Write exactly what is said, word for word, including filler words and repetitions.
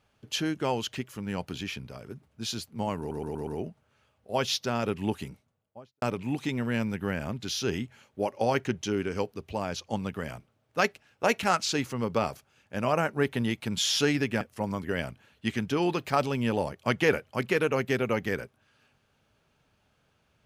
Two goals kicked from the opposition, David. This is my rule, rule, rule, rule. I started looking. I started looking around the ground to see what I could do to help the players on the ground. They they can't see from above, and I don't reckon you can see the game from the ground. You can do all the cuddling you like. I get it. I get it. I get it. I get it.